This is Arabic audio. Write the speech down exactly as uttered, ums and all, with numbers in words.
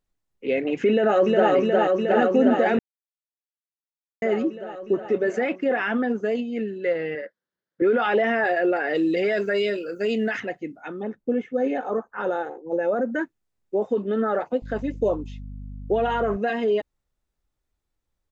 يعني في اللي انا قصدي عليه. انا كنت كنت بذاكر عامل زي اللي بيقولوا عليها اللي هي زي زي النحله كده، عمال كل شويه اروح على على ورده واخد منها رحيق خفيف وامشي، ولا اعرف بقى هي